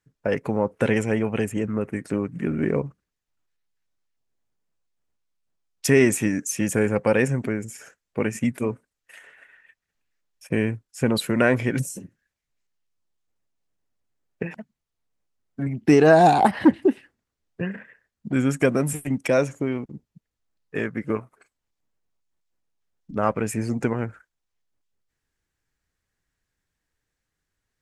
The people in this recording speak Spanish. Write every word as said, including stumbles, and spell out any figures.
Hay como tres ahí ofreciéndote y tú, Dios mío. Sí, sí, sí se desaparecen, pues, pobrecito. Sí, se nos fue un ángel. Literal. De esos que andan sin casco, épico. No, pero sí es un tema.